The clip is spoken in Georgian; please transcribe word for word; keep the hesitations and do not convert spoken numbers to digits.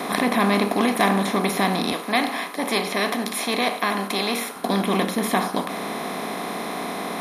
სამხრეთ ამერიკული წარმოშობისანი იყვნენ და ძირითადად მცირე ანტილის კუნძულებზე სახლობდნენ.